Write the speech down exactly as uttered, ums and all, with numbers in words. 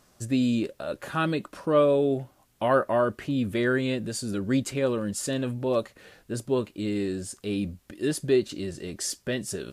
the uh, Comic Pro R R P variant. This is the retailer incentive book. This book is a, this bitch is expensive.